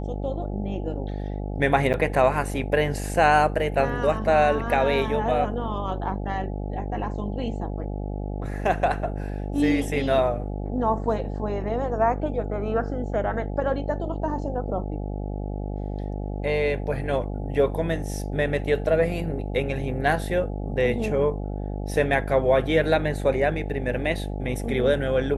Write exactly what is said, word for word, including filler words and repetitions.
Eso todo negro. Me imagino que estabas así prensada, apretando hasta el cabello Ajá, para... no, hasta, el- hasta la sonrisa, pues. Sí, sí, Y, no. y no, fue, fue de verdad que yo te digo sinceramente, pero ahorita tú no estás haciendo CrossFit. Eh, pues no, yo comencé, me metí otra vez en, en el gimnasio. De Ujú, hecho, se me acabó ayer la mensualidad, mi primer mes. Me inscribo de ujú, nuevo el